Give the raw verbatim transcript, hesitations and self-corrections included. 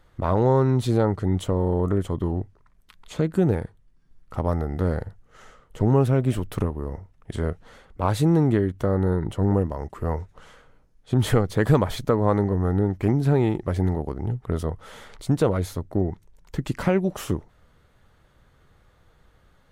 망원시장 근처를 저도 최근에 가봤는데 정말 살기 좋더라고요. 이제 맛있는 게 일단은 정말 많고요. 심지어 제가 맛있다고 하는 거면은 굉장히 맛있는 거거든요. 그래서 진짜 맛있었고, 특히 칼국수